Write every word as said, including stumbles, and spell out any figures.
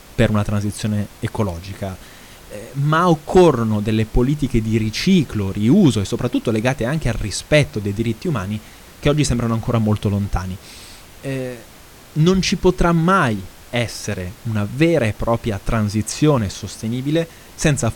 per una transizione ecologica, eh, ma occorrono delle politiche di riciclo, riuso e soprattutto legate anche al rispetto dei diritti umani che oggi sembrano ancora molto lontani. Eh, non ci potrà mai essere una vera e propria transizione sostenibile senza